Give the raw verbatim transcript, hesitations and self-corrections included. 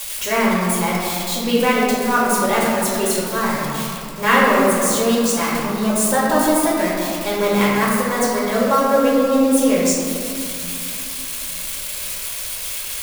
Dren, he said, should be ready to promise whatever his priest required. Neither was it strange that, when he had slept off his slipper, and when anathemas were no longer ringing in his ears,